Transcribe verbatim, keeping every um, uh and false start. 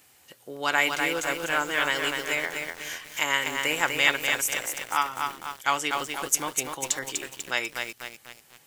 what I do is I put it on there and I leave it there, and they have manifested. Um, I was able to quit smoking cold turkey. Like,